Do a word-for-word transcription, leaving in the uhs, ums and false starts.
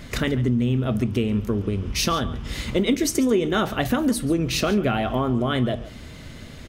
kind of the name of the game for Wing Chun. And interestingly enough, I found this Wing Chun guy online that